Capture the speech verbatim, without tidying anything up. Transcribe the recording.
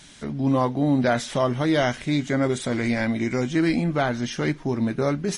گوناگون در سالهای اخیر جناب صالحی امیری راجع به این ورزش‌های پرمدال